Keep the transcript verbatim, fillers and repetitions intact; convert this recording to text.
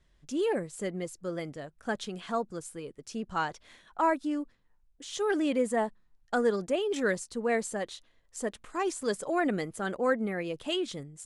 "Dear," said Miss Belinda, clutching helplessly at the teapot, "are you... surely it is a... a little dangerous to wear such... such priceless ornaments on ordinary occasions."